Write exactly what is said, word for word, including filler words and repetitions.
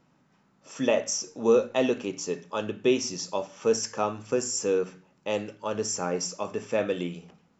Flats were allocated on the basis of first come first served and on the size of the family